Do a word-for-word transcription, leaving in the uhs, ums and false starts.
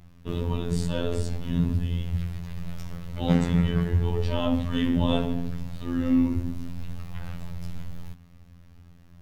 what it says in the bulletin here. Go John three one through